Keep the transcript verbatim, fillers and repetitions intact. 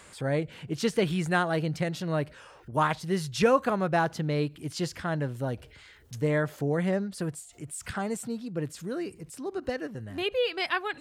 right? It's just that he's not like intentional, like, watch this joke I'm about to make. It's just kind of like there for him. So it's it's kind of sneaky, but it's really, it's a little bit better than that. Maybe, I want,